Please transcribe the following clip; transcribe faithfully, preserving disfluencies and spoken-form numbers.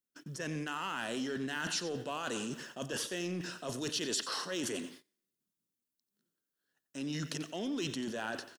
deny your natural body of the thing of which it is craving. And you can only do that